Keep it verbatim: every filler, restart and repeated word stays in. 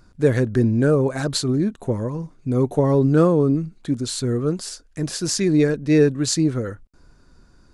There had been no absolute quarrel, no quarrel known to the servants, and Cecilia did receive her.